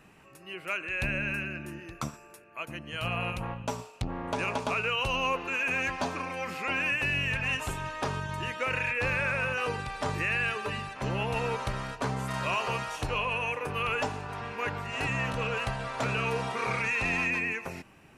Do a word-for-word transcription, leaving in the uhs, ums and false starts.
Не жалели огня, вертолеты кружились, и горел белый дом. Стал он черной могилой для укрытия.